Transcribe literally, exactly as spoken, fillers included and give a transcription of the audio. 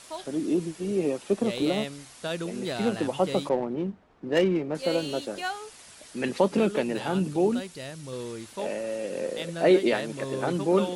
طريق ايه دي؟ هي الفكره vậy كلها em tới đúng ان giờ الفيفا بتبقى làm حاطه chi قوانين زي مثلا gì مثلا chứ من فتره lúc كان nào anh cũng الهاند بول tới trễ mười phút, em nên tới اي trễ يعني كانت mười الهاند phút بول luôn.